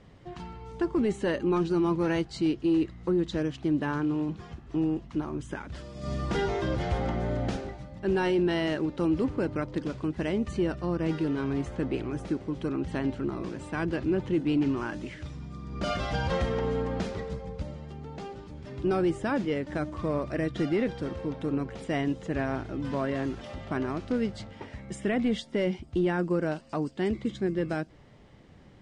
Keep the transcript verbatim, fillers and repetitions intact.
Tako bi se možda moglo reći i o jučerašnjem danu u Novom Sadu. Naime, u tom duhu je protekla konferencija o regionalnoj stabilnosti u Kulturnom centru Novog Sada na tribini mladih. Novi Sad je, kako reče direktor Kulturnog centra Bojan Panaotović, središte i jagora autentične debate